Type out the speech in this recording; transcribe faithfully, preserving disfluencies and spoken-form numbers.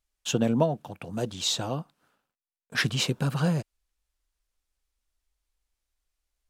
Personnellement, quand on m'a dit ça, j'ai dit c'est pas vrai.